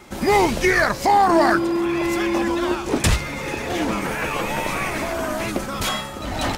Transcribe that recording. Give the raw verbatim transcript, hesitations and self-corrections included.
Move gear forward!